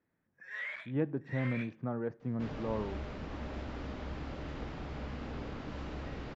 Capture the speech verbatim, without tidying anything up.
Yet the chairman is not resting on his laurels.